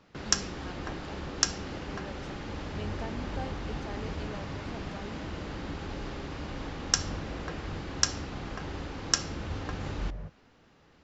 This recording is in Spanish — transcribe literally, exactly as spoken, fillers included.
Me encanta, me encanta echarle el arroz al caldo.